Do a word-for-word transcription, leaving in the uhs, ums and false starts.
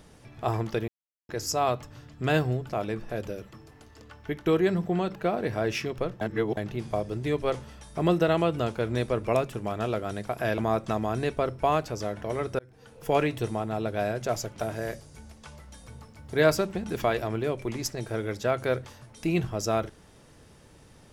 अहम तरीन के साथ मैं हूं तालिब हैदर। विक्टोरियन हुकूमत का रिहायशियों पर कोविड उन्नीस पाबंदियों पर अमल दरामद न करने पर बड़ा जुर्माना लगाने का ऐलान न मानने पर पाँच हज़ार डॉलर तक फौरी जुर्माना लगाया जा सकता है। रियासत में दिफाई अमले और पुलिस ने घर घर जाकर तीन हज़ार